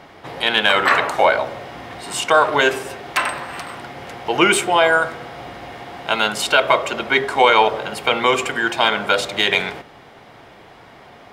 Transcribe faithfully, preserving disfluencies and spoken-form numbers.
in and out of the coil. So start with the loose wire, and then step up to the big coil and spend most of your time investigating